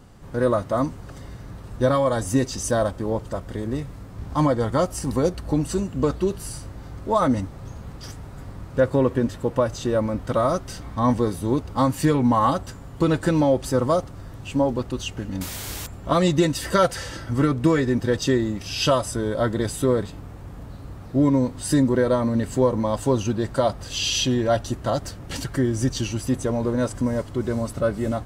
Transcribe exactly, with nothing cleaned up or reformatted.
relatam, era ora zece seara pe opt aprilie, am alergat să văd cum sunt bătuți oameni. De acolo, pentru copacii am intrat, am văzut, am filmat, până când m-au observat și m-au bătut și pe mine. Am identificat vreo doi dintre acei șase agresori. Unul singur era în uniformă, a fost judecat și achitat, pentru că zice justiția moldovenească că nu i-a putut demonstra vina.